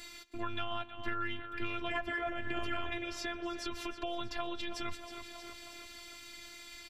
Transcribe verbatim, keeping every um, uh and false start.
We're not very good. Like, if you're gonna know any semblance of football intelligence and a